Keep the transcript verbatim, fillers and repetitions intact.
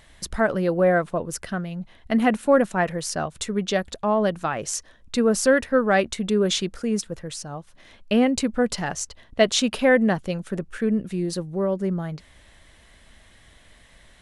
was partly aware of what was coming, and had fortified herself to reject all advice, to assert her right to do as she pleased with herself, and to protest that she cared nothing for the prudent views of worldly minded.